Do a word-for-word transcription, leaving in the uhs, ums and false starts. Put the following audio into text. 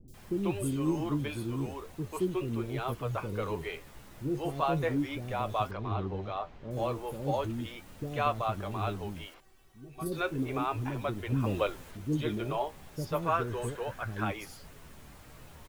تم ضرور بالضرور اس تن دنیا فتح کرو گے۔ وہ فاتح بھی کیا باکمال ہوگا اور وہ فوج بھی کیا باکمال ہوگی۔ مسند امام احمد بن حنبل جلد نو صفحہ دو سو اٹھائیس۔